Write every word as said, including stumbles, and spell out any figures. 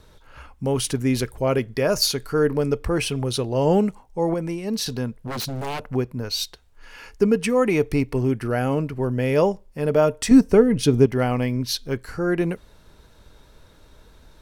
Most of these aquatic deaths occurred when the person was alone or when the incident was not witnessed. The majority of people who drowned were male, and about two-thirds of the drownings occurred in